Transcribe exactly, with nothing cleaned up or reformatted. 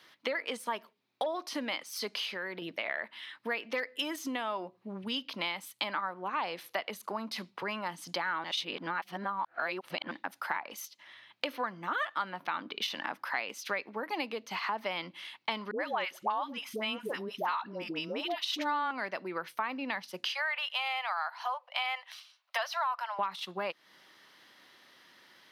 There is like ultimate security there, right? There is no weakness in our life that is going to bring us down of Christ. If we're not on the foundation of Christ, right, we're going to get to heaven and realize all these things that we thought maybe made us strong or that we were finding our security in or our hope in, those are all going to wash away.